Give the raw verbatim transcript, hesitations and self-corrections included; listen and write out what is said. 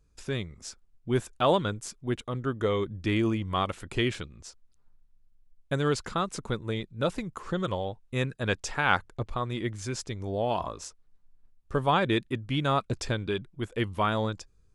things, with elements which undergo daily modifications. And there is consequently nothing criminal in an attack upon the existing laws, provided it be not attended with a violent